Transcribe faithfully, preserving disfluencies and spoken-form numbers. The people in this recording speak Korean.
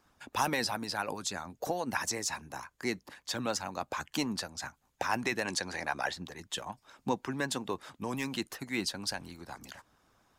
밤에 잠이 잘 오지 않고 낮에 잔다. 그게 젊은 사람과 바뀐 증상, 반대되는 증상이라 말씀드렸죠. 뭐 불면증도 노년기 특유의 증상이기도 합니다.